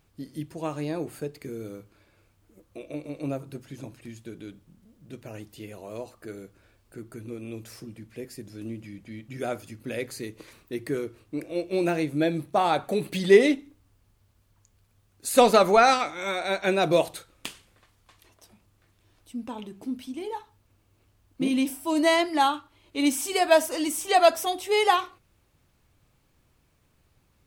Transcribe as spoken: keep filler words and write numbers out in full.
Il ne pourra rien au fait que on, on a de plus en plus de, de, de parity error, que, que, que notre full duplex est devenu du, du, du half duplex et, et qu'on n'arrive même pas à compiler sans avoir un, un, un abort. Attends, tu me parles de compiler là ? Mais mmh. les phonèmes là ? Et les syllabes, les syllabes accentuées là ?